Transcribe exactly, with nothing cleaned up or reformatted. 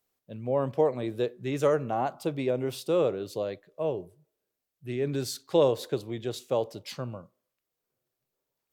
And more importantly, that these are not to be understood as like, oh, the end is close because we just felt a tremor.